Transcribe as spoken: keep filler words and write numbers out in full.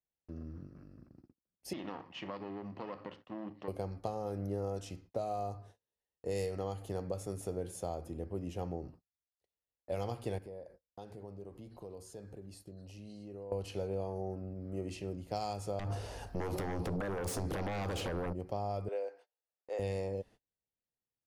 Mm, sì, no, ci vado un po' dappertutto. Campagna, città, è una macchina abbastanza versatile. Poi diciamo, è una macchina che anche quando ero piccolo ho sempre visto in giro, ce l'aveva un mio vicino di casa, molto molto bella, l'ho sempre amata, ce l'aveva mio padre.